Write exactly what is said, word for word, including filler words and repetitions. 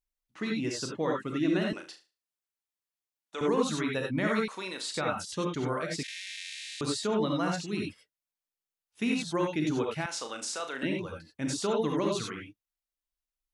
previous support for the amendment. The rosary that Mary Queen of Scots took to her execution was stolen last week. Thieves broke into a castle in southern England and stole the rosary,